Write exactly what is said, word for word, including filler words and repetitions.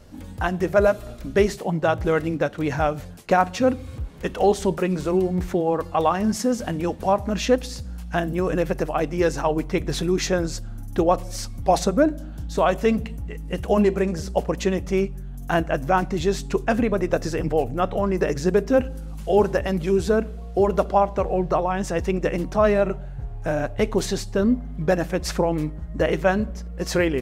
and develop based on that learning that we have captured. It also brings room for alliances and new partnerships and new innovative ideas, how we take the solutions to what's possible. So I think it only brings opportunity and advantages to everybody that is involved, not only the exhibitor or the end user or the partner or the alliance. I think the entire uh, ecosystem benefits from the event. It's really